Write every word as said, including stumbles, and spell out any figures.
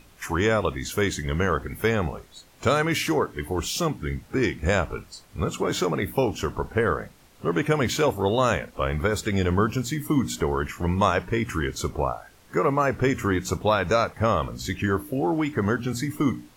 realities facing American families. Time is short before something big happens, and that's why so many folks are preparing. They're becoming self-reliant by investing in emergency food storage from My Patriot Supply. Go to my patriot supply dot com and secure four-week emergency food.